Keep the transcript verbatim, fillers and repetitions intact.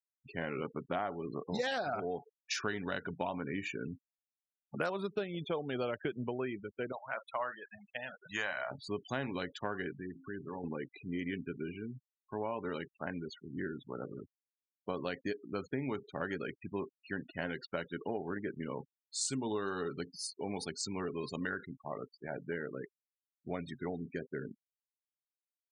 Canada, but that was a yeah. whole train wreck abomination. That was the thing you told me that I couldn't believe, that they don't have Target in Canada. Yeah, so the plan was like Target, they created their own like Canadian division for a while. They're like planning this for years, whatever. But like the the thing with Target, like people here in Canada expected, oh, we're gonna get, you know, similar, like almost like similar to those American products they had there, like ones you could only get there.